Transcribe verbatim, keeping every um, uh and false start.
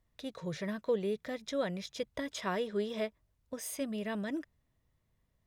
की घोषणा को लेकर जो अनिश्चितता छाई हुई है उससे मेरा मन